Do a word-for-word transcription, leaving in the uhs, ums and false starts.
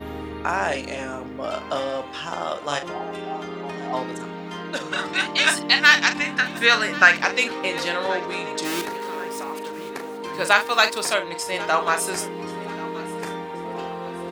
I am uh, pow- like all the time. It's, and I, I think the feeling, like, I think in general we do, because I feel like to a certain extent, though, my sister,